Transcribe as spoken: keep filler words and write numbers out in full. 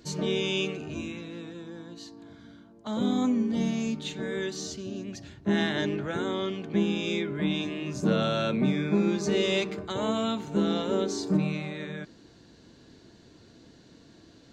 Listening ears, all nature sings, and round me rings the music of the sphere.